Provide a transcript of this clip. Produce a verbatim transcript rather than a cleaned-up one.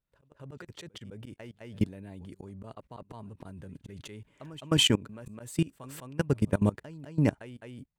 ꯊꯕꯛ ꯆꯠꯇ꯭ꯔꯤꯕꯒꯤ ꯑꯩꯒꯤ ꯂꯅꯥꯏꯒꯤ ꯑꯣꯏꯕ ꯑꯄꯥꯝꯕ ꯄꯥꯟꯗꯝ ꯂꯩꯖꯩ ꯑꯃꯁꯨꯡ ꯃꯁꯤ ꯐꯪꯅꯕꯒꯤꯗꯃꯛ ꯑꯩꯅ